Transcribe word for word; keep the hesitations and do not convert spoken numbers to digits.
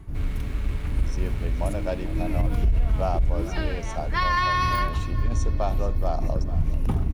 زیر پیمان غریب‌تنان و بازی سرکار خانم شیرین سپهراد و آزمین